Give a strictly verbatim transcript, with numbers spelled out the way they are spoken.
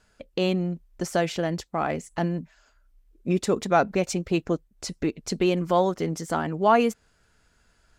in the social enterprise. And you talked about getting people to be to be involved in design. Why is